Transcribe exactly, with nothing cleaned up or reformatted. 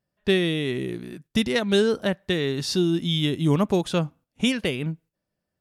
det, det der med at øh, sidde i, i underbukser hele dagen,